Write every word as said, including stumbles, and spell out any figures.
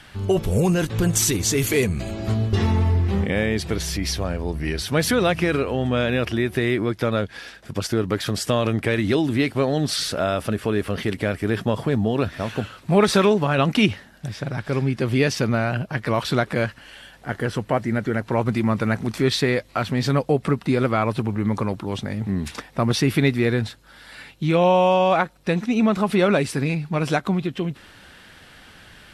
op honderd punt ses F M. Ja, is presies waar hy wil wees. Maar so lekker om uh, in die atleet te hê, ook dan nou vir pastoor Bux van Staden, kyk die heel week by ons uh, van die Volle Evangelie Kerk Rigmar. Goeiemôre, welkom. Môre Cyril, baie dankie. Dit is lekker om hier te wees en uh, ek lag so lekker. Ek is op pad hier toe en ek praat met iemand en ek moet vir jou sê, as mense nou oproep die hele wêreld se probleme kan oplos, nee, hmm. dan besef jy net weer eens, ja, ek dink nie iemand gaan vir jou luister nie, maar dit is lekker om met jou chomie